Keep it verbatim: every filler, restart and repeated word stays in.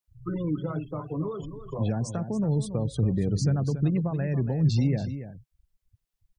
Plínio já está conosco? Já está conosco, Elcio Ribeiro. Senador Plínio Valério, bom dia.